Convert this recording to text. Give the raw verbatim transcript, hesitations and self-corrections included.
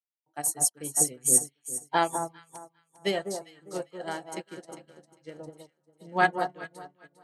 as his praises. Um, there, God, uh, take it on. In one word.